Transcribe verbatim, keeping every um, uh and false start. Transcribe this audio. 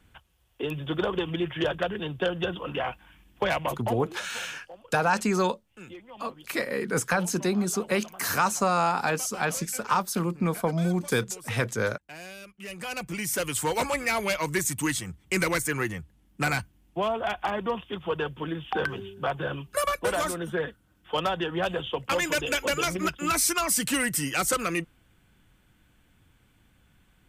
in together with the military are gathering intelligence on their Gebot. Da dachte ich so, okay, das ganze Ding ist so echt krasser, als, als ich es absolut nur vermutet hätte. The Ghana Police Service for one more aware of this situation in the Western region. Nana. Well, I, I don't speak for the police service, but um, no, but what I want to say, for now, we had the support. I mean, the, the, the, the, the national security.